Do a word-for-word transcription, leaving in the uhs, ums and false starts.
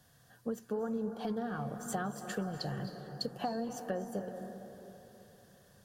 Was born in Penal, South Trinidad, to parents both of